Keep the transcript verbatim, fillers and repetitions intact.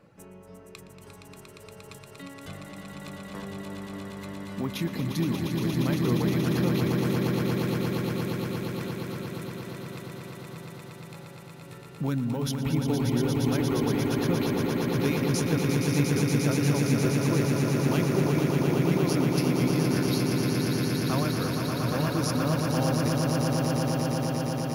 What you can do with microwave cooking. When most people hear microwave cooking, they instantly think of the unhealthy liquid microwave wheels and T V dinners. However, that is not all.